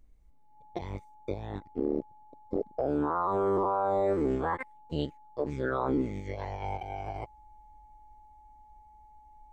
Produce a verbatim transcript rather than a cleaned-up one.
Este un